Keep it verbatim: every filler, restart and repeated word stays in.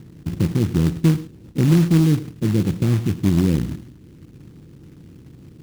Καθώς και αυτό, ο Μόχαλος εγκαταστάθηκε στη Βιέννη.